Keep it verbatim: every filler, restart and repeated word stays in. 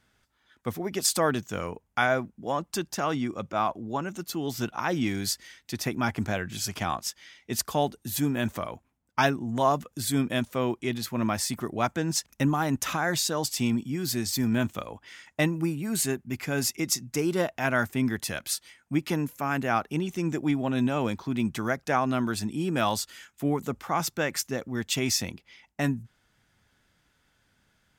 Before we get started, though, I want to tell you about one of the tools that I use to take my competitors' accounts. It's called ZoomInfo. I love ZoomInfo. It is one of my secret weapons, and my entire sales team uses ZoomInfo. And we use it because it's data at our fingertips. We can find out anything that we want to know, including direct dial numbers and emails for the prospects that we're chasing. And